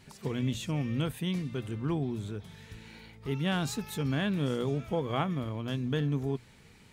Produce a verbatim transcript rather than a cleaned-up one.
pour l'émission Nothing But The Blues. Eh bien, cette semaine, euh, au programme, on a une belle nouveauté.